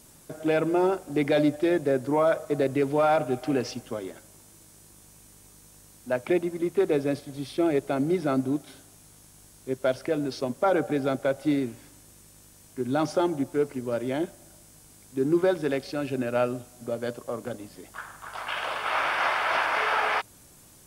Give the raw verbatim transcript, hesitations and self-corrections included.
Clairement l'égalité des droits et des devoirs de tous les citoyens. La crédibilité des institutions étant mise en doute, et parce qu'elles ne sont pas représentatives de l'ensemble du peuple ivoirien, de nouvelles élections générales doivent être organisées.